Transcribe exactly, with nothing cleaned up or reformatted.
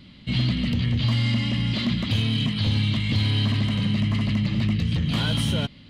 That's uh